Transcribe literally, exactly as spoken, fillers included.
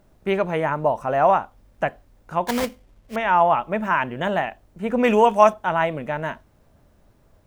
พี่ก็พยายามบอกเขาแล้วอ่ะแต่เขาก็ไม่ไม่เอาอ่ะไม่ผ่านอยู่นั่นแหละพี่ก็ไม่รู้ว่าเพราะอะไรเหมือนกันอ่ะ